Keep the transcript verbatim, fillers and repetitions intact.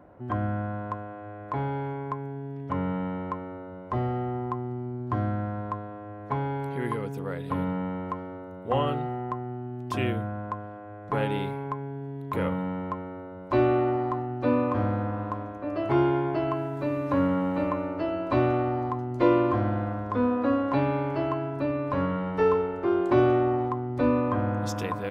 Here we go with the right hand. One, two, ready, go. Stay there.